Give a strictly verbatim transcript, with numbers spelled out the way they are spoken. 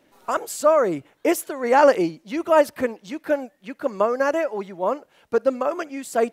I'm sorry, it's the reality. You guys can, you can, you can moan at it all you want, but the moment you say